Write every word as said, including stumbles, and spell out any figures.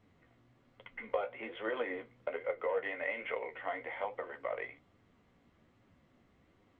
But he's really a, a guardian angel trying to help everybody.